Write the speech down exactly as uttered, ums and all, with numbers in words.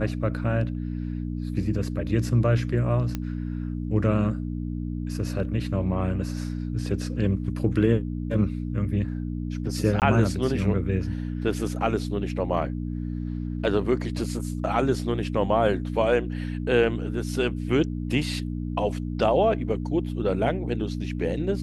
Erreichbarkeit? Wie sieht das bei dir zum Beispiel aus? Oder ist das halt nicht normal? Das ist jetzt eben ein Problem irgendwie speziell in meiner Beziehung gewesen. Das ist alles nur nicht normal. Also wirklich, das ist alles nur nicht normal. Vor allem, ähm, das äh, wird dich auf Dauer, über kurz oder lang, wenn du es nicht beendest,